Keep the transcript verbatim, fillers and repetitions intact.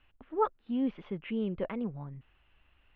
Of what use is a dream to anyone?